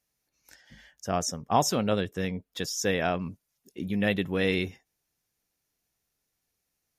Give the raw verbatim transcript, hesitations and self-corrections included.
It's awesome. Also, another thing, just to say, um, United Way